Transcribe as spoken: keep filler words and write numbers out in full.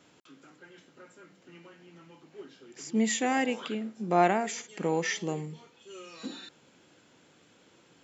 смешарики бараш в прошлом